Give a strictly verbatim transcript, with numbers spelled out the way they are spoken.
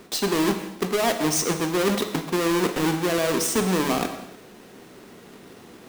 to me the brightness of the red, green and yellow signal light.